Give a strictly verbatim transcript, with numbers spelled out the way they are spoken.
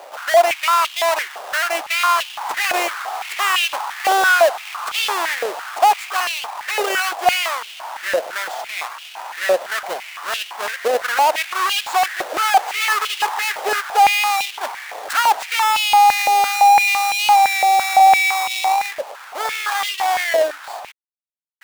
forty gas, forty, thirty gas, twenty, ten, five, two, touchdown, Julio Jones. Good, no snap. Good, nickel. Great, great, open it up into the red zone to grab here to the defensive zone. Touchdown! Raiders!